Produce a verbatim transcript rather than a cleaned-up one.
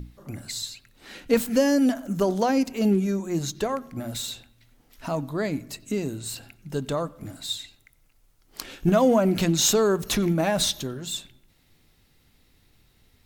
darkness. If then the light in you is darkness, how great is the darkness? No one can serve two masters.